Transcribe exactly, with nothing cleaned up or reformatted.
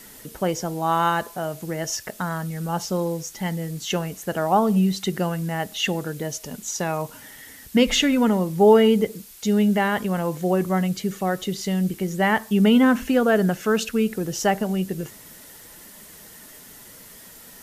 place a lot of risk on your muscles, tendons, joints that are all used to going that shorter distance. So make sure you want to avoid doing that. You want to avoid running too far too soon, because that you may not feel that in the first week or the second week or the